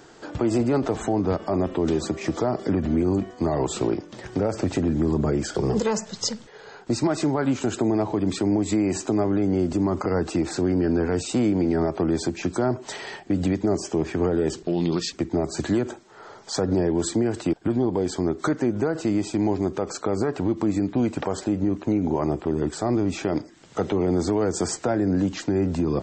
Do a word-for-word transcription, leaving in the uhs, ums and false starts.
Президента фонда Анатолия Собчака Людмилы Нарусовой. Здравствуйте, Людмила Борисовна. Здравствуйте. Весьма символично, что мы находимся в музее становления демократии в современной России имени Анатолия Собчака. Ведь девятнадцатого февраля исполнилось пятнадцать лет со дня его смерти. Людмила Борисовна, к этой дате, если можно так сказать, вы презентуете последнюю книгу Анатолия Александровича, которая называется «Сталин. Личное дело».